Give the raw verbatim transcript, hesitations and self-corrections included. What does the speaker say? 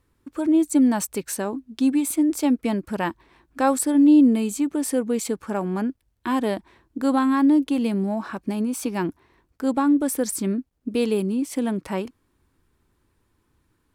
हौवाफोरनि जिम्नास्टिक्सआव गिबिसिन चेम्पियनफोरा गावसोरनि नैजि बोसोर बैसोफोरावमोन आरो गोबाङानो गेलेमुआव हाबनायनि सिगां गोबां बोसोरसिम बेलेनि सोलोंथाय लादोंमोन।